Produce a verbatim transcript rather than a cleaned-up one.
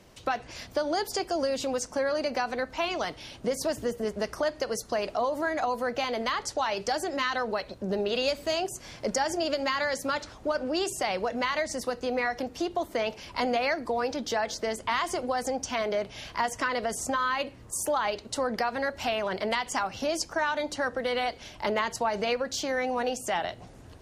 But the lipstick allusion was clearly to Governor Palin. This was the, the, the clip that was played over and over again, and that's why it doesn't matter what the media thinks. It doesn't even matter as much what we say. What matters is what the American people think, and they are going to judge this as it was intended, as kind of a snide slight toward Governor Palin, and that's how his crowd interpreted it, and that's why they were cheering when he said it.